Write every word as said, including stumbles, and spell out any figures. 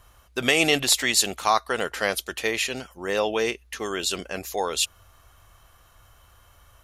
The main industries in Cochrane are transportation, railway, tourism and forestry.